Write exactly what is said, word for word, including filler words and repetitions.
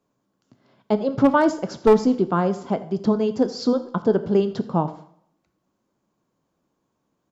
An improvised explosive device had detonated soon after the plane took off.